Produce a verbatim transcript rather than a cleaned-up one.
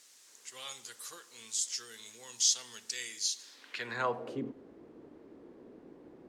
Drawing the curtains during warm summer days can help keep